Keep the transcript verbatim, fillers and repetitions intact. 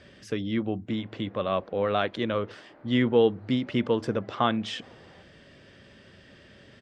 So you will beat people up, or like, you know, you will beat people to the punch.